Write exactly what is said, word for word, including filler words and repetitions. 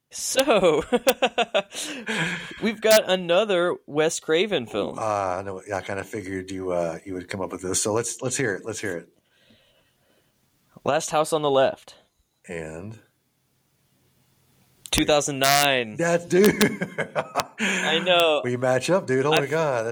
So, we've got another Wes Craven film. Uh, I know. I kind of figured you uh, you would come up with this. So let's let's hear it. Let's hear it. Last House on the Left. And two thousand nine. That's dude. I know. We match up, dude. Oh my I, god.